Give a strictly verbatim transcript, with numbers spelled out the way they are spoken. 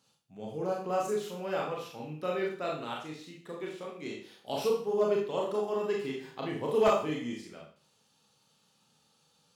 মহড়া ক্লাসের সময় আমার সন্তানের তার নাচের শিক্ষকের সঙ্গে অসভ্যভাবে তর্ক করা দেখে আমি হতবাক হয়ে গিয়েছিলাম।